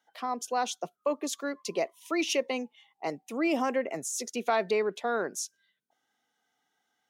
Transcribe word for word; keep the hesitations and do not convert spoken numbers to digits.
com slash the focus group to get free shipping and three hundred sixty-five day returns.